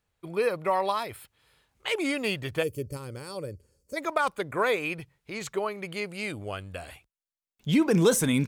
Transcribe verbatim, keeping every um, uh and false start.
lived our life. Maybe you need to take a time out and think about the grade He's going to give you one day. You've been listening